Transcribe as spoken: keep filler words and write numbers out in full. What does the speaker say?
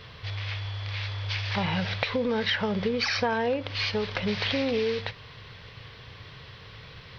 I have too much on this side, so continue